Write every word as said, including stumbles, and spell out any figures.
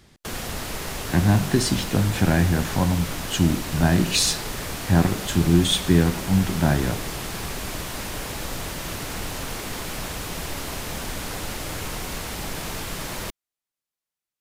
Er nannte sich dann Freiherr von und zu Weichs, Herr zu Rösberg und Weyer.